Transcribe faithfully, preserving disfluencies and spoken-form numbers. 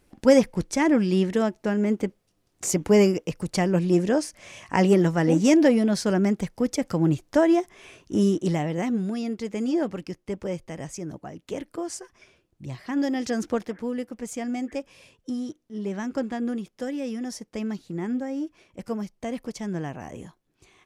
puede escuchar un libro actualmente. Se puede escuchar los libros, alguien los va leyendo y uno solamente escucha, es como una historia y, y la verdad es muy entretenido porque usted puede estar haciendo cualquier cosa, viajando en el transporte público especialmente, y le van contando una historia y uno se está imaginando ahí, es como estar escuchando la radio.